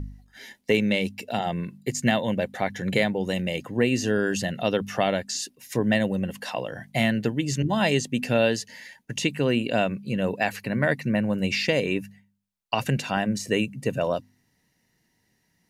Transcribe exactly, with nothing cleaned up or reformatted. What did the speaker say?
They make, um, it's now owned by Procter and Gamble. They make razors and other products for men and women of color. And the reason why is because particularly, um, you know, African-American men, when they shave, oftentimes they develop